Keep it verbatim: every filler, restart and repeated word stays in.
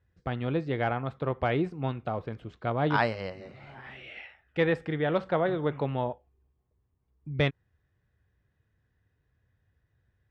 españoles llegar a nuestro país montados en sus caballos. Ay, ay, ay, ay. Que describía a los caballos, güey, como... Ven